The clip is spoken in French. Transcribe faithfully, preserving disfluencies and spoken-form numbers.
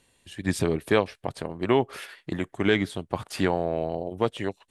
Je me suis dit, ça va le faire, je suis parti en vélo. Et les collègues, ils sont partis en voiture.